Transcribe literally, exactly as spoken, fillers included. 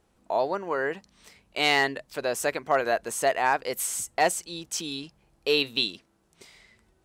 all one word. And for the second part of that, the set av, it's S E T A V.